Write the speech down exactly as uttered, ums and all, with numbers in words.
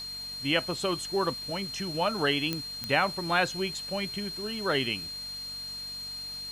The episode scored a point two one rating, down from last week's point two three rating.